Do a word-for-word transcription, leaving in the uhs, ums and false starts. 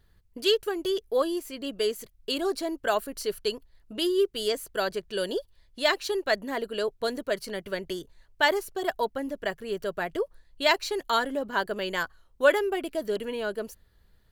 G twenty OECD based erosion profit shifting BEPS ప్రాజెక్ట్లోని action పద్నాలుగులో పొందుపరచినటువంటి పరస్పర ఒప్పంద ప్రక్రియతోపాటు యాక్షన్ ఆరులో భాగమైన ఒడంబడిక దుర్వినియోగం